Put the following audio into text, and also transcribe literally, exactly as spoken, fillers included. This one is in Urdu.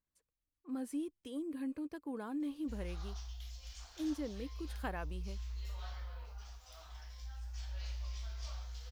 مزید تین گھنٹوں تک اڑان نہیں بھرے گی۔ انجن میں کچھ خرابی ہے۔